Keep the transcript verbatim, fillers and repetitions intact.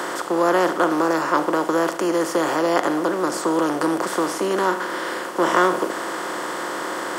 isku wareer dhan male waxaan ku dhahay qudaartayda sahalaa an bal masuuran gam ku soo siinaa waxaan